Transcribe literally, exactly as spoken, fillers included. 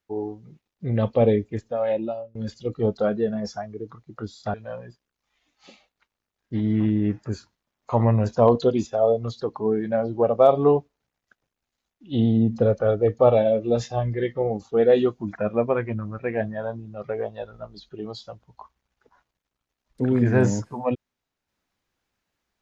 una pared que estaba ahí al lado nuestro quedó toda llena de sangre porque pues sale una vez. Y pues como no estaba autorizado nos tocó de una vez guardarlo y tratar de parar la sangre como fuera y ocultarla para que no me regañaran y no regañaran a mis primos tampoco. Uy, Porque esa es no. como